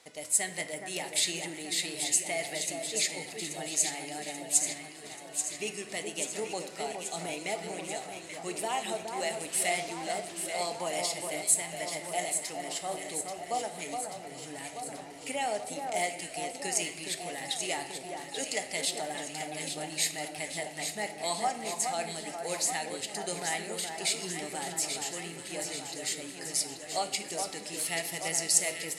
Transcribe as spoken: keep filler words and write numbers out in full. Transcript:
szenvedett sérüléséhez tervezi és optimalizálja a rendszer. Végül pedig egy robotkar, amely megmondja, hogy várható-e, hogy felgyullad a balesetet szenvedett elektromos autó valamelyik akkumulátora. Kreatív, eltökélt középiskolás diákok ötletes találmányaival ismerkedhetnek meg a harmincharmadik Országos Tudományos és Innovációs Olimpia döntősei közül. A csütörtöki felfedező szerkesztő